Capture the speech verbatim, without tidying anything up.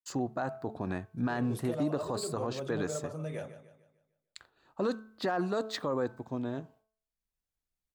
صحبت بکنه، منطقی به خواسته هاش برسه. حالا جلاد چیکار باید بکنه؟